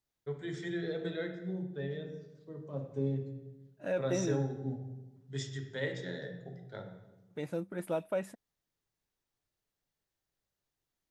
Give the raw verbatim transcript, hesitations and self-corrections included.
Eu prefiro, é melhor que não tenha, se for para ter, É, para ser pen- o, o bicho de pet é complicado. pensando por esse lado faz